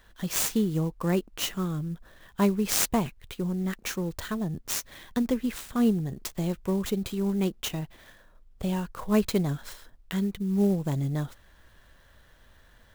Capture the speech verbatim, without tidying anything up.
I see your great charm, I respect your natural talents, and the refinement they have brought into your nature. They are quite enough, and more than enough.